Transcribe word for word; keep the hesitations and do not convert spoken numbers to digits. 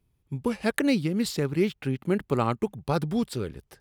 بہٕ ہیٚکہٕ نہٕ ییمہ سیوریج ٹریٹمنٹ پلانٹُک بدبو ژٲلِتھ۔